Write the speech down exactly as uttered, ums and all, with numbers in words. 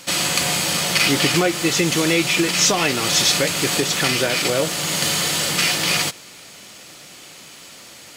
You could make this into an edge-lit sign, I suspect, if this comes out well.